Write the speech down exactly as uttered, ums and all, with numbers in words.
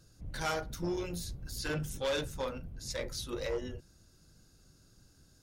Cartoons sind voll von sexuellen